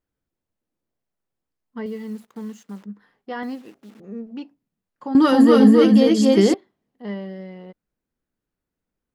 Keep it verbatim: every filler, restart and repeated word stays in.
Hayır, henüz konuşmadım. Yani, ımm, bir konu Konu özelinde özelinde geçti. geçti. Eee